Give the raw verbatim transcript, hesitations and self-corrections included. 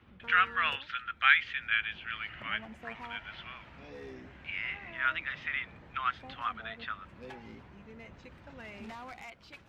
drum rolls and the bass in that is really quite prominent as well. Yeah, yeah, I think they sit in nice and tight with each other. Eating at Chick-fil-A. Now we're at Chick-fil-A.